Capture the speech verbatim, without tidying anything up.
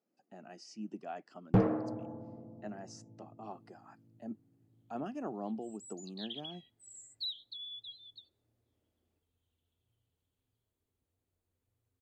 and I see the guy coming towards me. And I thought, oh, God, am, am I going to rumble with the wiener guy?